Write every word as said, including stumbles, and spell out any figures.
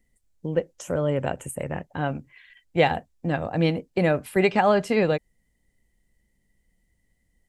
literally about to say that. Um, yeah, no, I mean, you know, Frida Kahlo too, like